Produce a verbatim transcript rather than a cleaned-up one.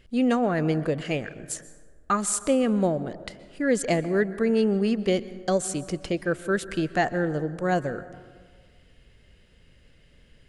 You know I'm in good hands. I'll stay a moment. Here is Edward bringing wee bit Elsie to take her first peep at her little brother.